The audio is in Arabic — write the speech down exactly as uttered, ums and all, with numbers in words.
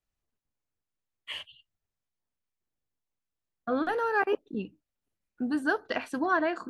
الله ينور عليكي. بالظبط، احسبوها عليا